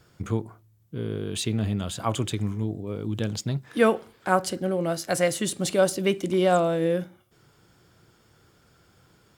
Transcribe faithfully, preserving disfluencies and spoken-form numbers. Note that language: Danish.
på øh, senere hen, også autoteknologuddannelsen, ikke? Jo, autoteknologen også. Altså jeg synes måske også, det er vigtigt lige at... Øh